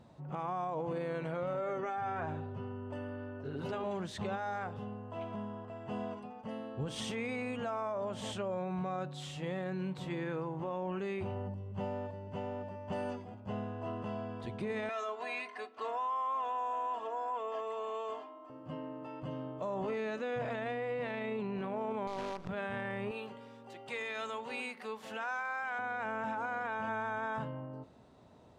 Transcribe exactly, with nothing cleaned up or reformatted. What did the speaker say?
Oh, in her eyes, there's no disguise. Well, she lost so much in Tivoli. Together we could go, oh, where there ain't no more pain. Together we could fly.